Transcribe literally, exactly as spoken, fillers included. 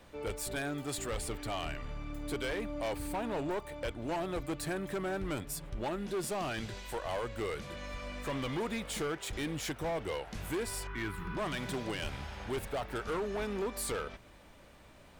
that stand the stress of time. Today, a final look at one of the Ten Commandments, one designed for our good. From the Moody Church in Chicago, this is Running to Win with Doctor Erwin Lutzer.